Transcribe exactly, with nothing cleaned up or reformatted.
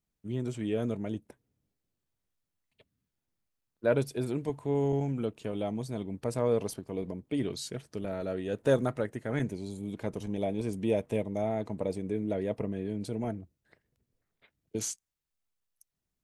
viviendo su vida normalita. Claro, es, es un poco lo que hablábamos en algún pasado de respecto a los vampiros, ¿cierto? La, la vida eterna prácticamente, esos catorce mil años es vida eterna a comparación de la vida promedio de un ser humano.